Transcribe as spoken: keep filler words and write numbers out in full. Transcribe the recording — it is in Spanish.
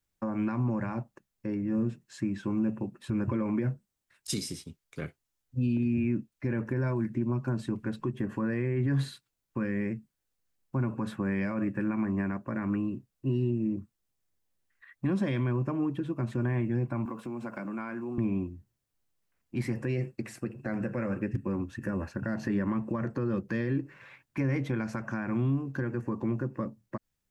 La banda Morat, ellos sí son de pop, son de Colombia. Sí, sí, sí, claro. Y creo que la última canción que escuché fue de ellos. Fue, bueno, pues fue ahorita en la mañana para mí. Y, y no sé, me gusta mucho su canción. Ellos están próximos a sacar un álbum y, y sí estoy expectante para ver qué tipo de música va a sacar. Se llama Cuarto de Hotel, que de hecho la sacaron, creo que fue como que pa-